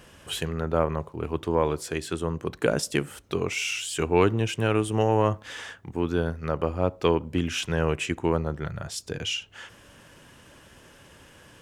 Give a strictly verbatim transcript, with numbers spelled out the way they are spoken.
Всім недавно, коли готували цей сезон подкастів, тож сьогоднішня розмова буде набагато більш неочікувана для нас теж.